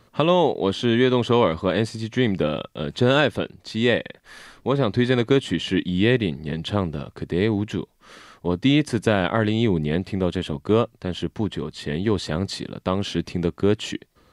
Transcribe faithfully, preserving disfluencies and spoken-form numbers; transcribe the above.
Hello， 我是悦动首尔和 N C T Dream 的呃真爱粉基业。我想推荐的歌曲是伊耶琳演唱的《그대의 우주》。我第一次在二零一五年听到这首歌，但是不久前又想起了当时听的歌曲。